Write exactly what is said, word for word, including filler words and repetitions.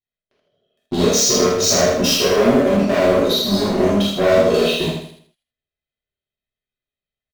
Letztere Seitenstellung und R ist diese Grundwahlberechtigung.